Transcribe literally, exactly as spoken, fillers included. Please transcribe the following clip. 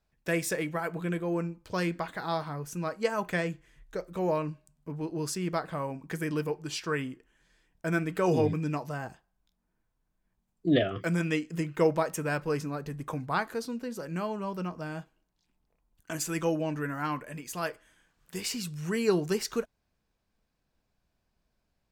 they say, right, we're going to go and play back at our house. And like, yeah, okay, go, go on. We'll, we'll see you back home, because they live up the street. And then they go home mm. and they're not there. No. And then they, they go back to their place and like, did they come back or something? It's like, no, no, they're not there. And so they go wandering around, and it's like, this is real. This could